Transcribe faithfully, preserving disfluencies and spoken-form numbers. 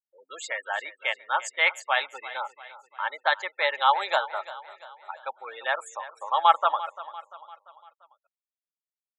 म्हजो शेजारी केन्नाच टॅक्स फायल करिना आनी ताचे पेरगांवूय घालता. ताका पळयल्यार सणसणो मारता म्हाका.